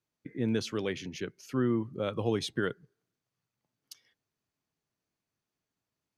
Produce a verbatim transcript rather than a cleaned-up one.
in this relationship through uh, the Holy Spirit.